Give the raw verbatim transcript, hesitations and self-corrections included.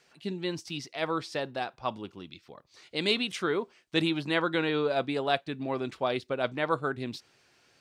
convinced he's ever said that publicly before. It may be true that he was never going to uh, be elected more than twice, but I've never heard him